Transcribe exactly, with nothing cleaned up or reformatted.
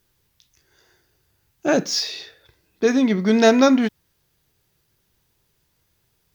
Evet. Dediğim gibi gündemden düş